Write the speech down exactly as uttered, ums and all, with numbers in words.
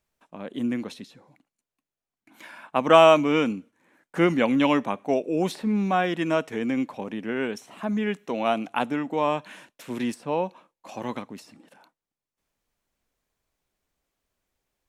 있는 것이죠. 아브라함은 그 명령을 받고 오십 마일이나 되는 거리를 삼 일 동안 아들과 둘이서 걸어가고 있습니다.